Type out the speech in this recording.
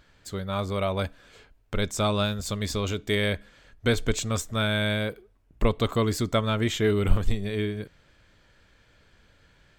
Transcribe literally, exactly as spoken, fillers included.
svoj názor, ale predsa len som myslel, že tie bezpečnostné protokoly sú tam na vyššej úrovni.